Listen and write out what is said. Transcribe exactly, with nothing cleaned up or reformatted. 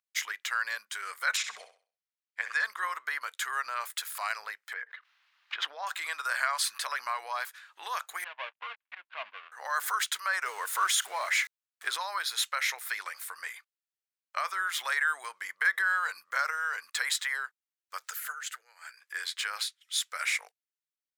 eventually turn into a vegetable, and then grow to be mature enough to finally pick. Just walking into the house and telling my wife, look, we have our first cucumber, or our first tomato, or first squash, is always a special feeling for me. Others later will be bigger and better and tastier, but the first one is just special.